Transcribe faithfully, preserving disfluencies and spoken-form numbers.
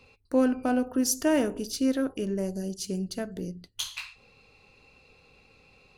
Pol pa lukristayo gicito i lega i ceng cabit.